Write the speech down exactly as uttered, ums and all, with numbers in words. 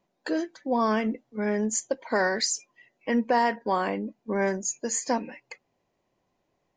Good wine ruins the purse and bad wine ruins the stomach.